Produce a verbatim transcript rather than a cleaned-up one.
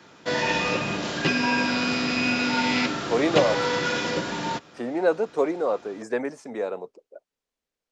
Torino Atı. Filmin adı Torino Atı. İzlemelisin bir ara mutlaka.